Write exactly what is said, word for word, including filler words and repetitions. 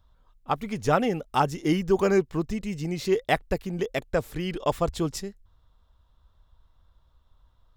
আপনি কি জানেন আজ এই দোকানের প্রতিটি জিনিসে একটা কিনলে একটা ফ্রির অফার চলছে?